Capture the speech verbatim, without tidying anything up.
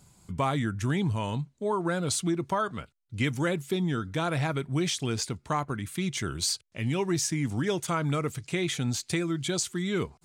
Buy your dream home or rent a sweet apartment. Give Redfin your gotta-have-it wish list of property features, and you'll receive real-time notifications tailored just for you.